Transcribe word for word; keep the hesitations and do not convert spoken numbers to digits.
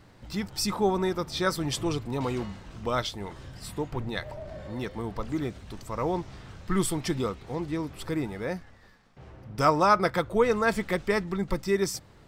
Тип психованный этот сейчас уничтожит мне мою башню. Стопудняк. Нет, мы его подбили. Тут фараон. Плюс он что делает? Он делает ускорение, да? Да ладно, какое нафиг опять, блин, потеря